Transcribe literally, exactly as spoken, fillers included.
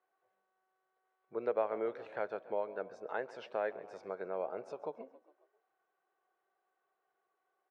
Wunderbare Möglichkeit, heute Morgen da ein bisschen einzusteigen und das mal genauer anzugucken.